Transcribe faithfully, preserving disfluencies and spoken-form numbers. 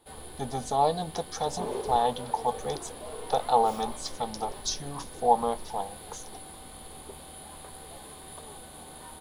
The design of the present flag incorporates the elements from the two former flags.